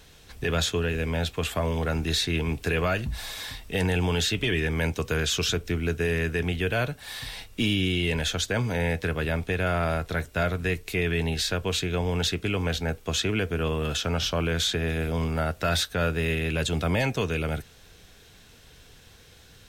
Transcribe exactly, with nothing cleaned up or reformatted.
de basura i de més, doncs fa un grandíssim treball en el municipi. Evidentment tot és susceptible de, de millorar, i en això estem eh, treballant per a tractar de que Benissa pues, sigui un municipi el més net possible, però això no sol és eh, una tasca de l'Ajuntament o de la Mercaderia